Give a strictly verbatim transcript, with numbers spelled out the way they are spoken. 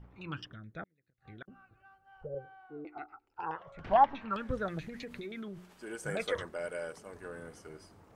עם משכנתה, מלכתחילה. הסיפור אנחנו מדברים פה זה אנשים שכאילו... Dude, this thing's fucking badass, I don't care what anyone says.